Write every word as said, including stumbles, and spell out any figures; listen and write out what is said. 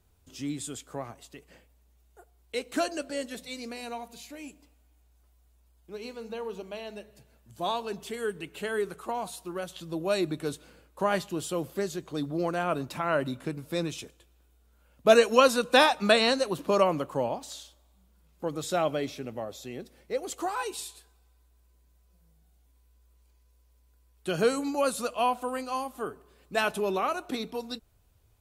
Jesus Christ. It, it couldn't have been just any man off the street. You know, even there was a man that volunteered to carry the cross the rest of the way because Christ was so physically worn out and tired he couldn't finish it. But it wasn't that man that was put on the cross for the salvation of our sins. It was Christ. To whom was the offering offered? Now, to a lot of people, the